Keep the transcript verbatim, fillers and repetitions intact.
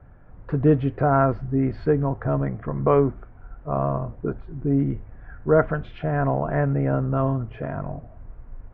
to digitize the signal coming from both uh, the, the reference channel and the unknown channel.